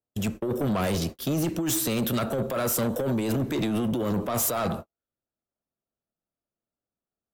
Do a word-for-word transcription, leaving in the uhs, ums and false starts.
de pouco mais de quinze por cento na comparação com o mesmo período do ano passado.